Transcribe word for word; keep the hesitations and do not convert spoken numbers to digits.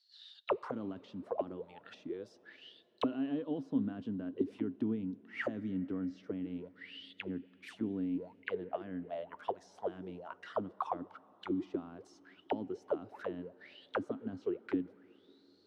a predilection for autoimmune issues. But I, I also imagine that if you're doing heavy endurance training and you're fueling in an Ironman, you're probably slamming a ton of carb, two shots, all this stuff, and that's not necessarily good